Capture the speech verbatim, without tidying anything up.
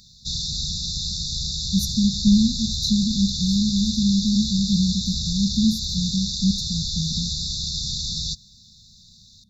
Es gab nie aktive und einladende Angehörige aller Dienstgrade Mitglied werden.